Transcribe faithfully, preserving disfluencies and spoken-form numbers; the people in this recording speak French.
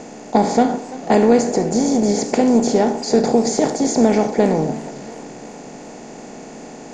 Enfin, à l'ouest d'Isidis Planitia se trouve Syrtis Major Planum.